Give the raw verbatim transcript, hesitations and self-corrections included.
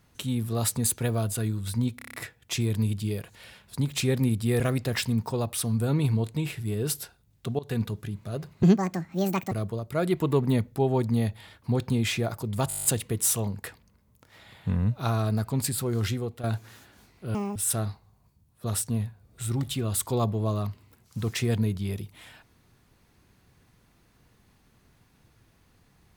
vlastne sprevádzajú vznik čiernych dier. Vznik čiernych dier gravitačným kolapsom veľmi hmotných hviezd, to bol tento prípad. Mm-hmm. Bola to hviezda, ktorá bola pravdepodobne pôvodne hmotnejšia ako dvadsaťpäť slnk. Mm-hmm. A na konci svojho života e, sa vlastne zrútila, skolabovala do čiernej diery.